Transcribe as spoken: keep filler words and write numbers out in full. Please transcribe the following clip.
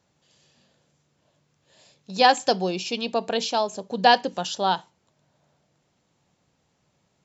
я с тобой еще не попрощался куда ты пошла